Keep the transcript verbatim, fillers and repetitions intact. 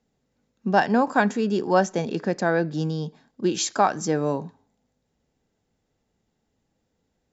but no country did worse than Equatorial Guinea which scored zero